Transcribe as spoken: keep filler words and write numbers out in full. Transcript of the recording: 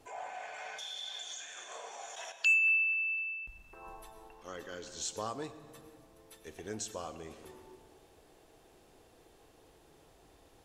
All right, guys, did you spot me? If you didn't spot me,